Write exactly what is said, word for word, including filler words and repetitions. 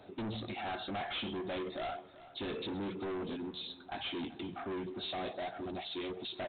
instantly have some actionable data to, to move forward and actually improve the site there from an S E O perspective.